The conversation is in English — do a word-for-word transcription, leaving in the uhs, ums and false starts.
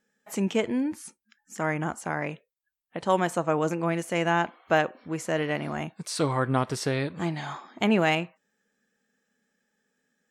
Cats and kittens? Sorry, not sorry. I told myself I wasn't going to say that, but we said it anyway. It's so hard not to say it. I know. Anyway.